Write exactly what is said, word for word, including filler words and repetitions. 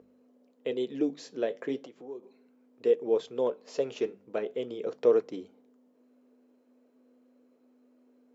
and it looks like creative work that was not sanctioned by any authority.